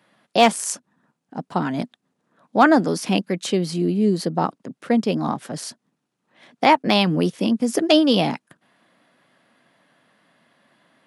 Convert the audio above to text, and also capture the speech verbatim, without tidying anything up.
S upon it, one of those handkerchiefs you use about the printing office. That man, we think, is a maniac.